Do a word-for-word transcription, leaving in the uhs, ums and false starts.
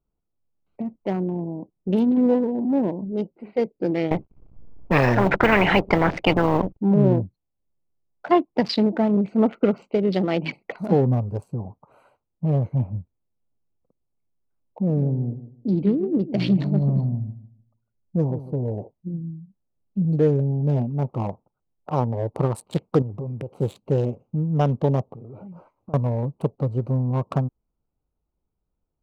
だってあの、リンゴもみっつセットで、うあのん。袋に入ってますけど、うもう、ん。帰った瞬間にその袋捨てるじゃないですか。そうなんですよ。ええ、ええ、いるみたいな。うん。いや、そうん。う。でね、なんか、あの、プラスチックに分別して、なんとなく、はい。あの、ちょっと自分は環